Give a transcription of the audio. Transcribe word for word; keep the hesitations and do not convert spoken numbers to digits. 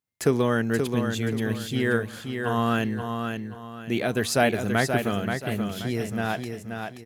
to Lauren Richmond, to Lauren Junior here, here on, on the other side, the of, the other microphone, side of the microphone, and he is not. He is not